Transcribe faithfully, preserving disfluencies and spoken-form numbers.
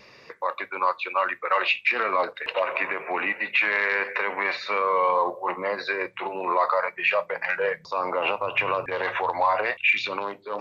Partidul Național Liberal și celelalte partide politice trebuie să urmeze drumul la care deja P N L s-a angajat, acela de reformare, și să nu uităm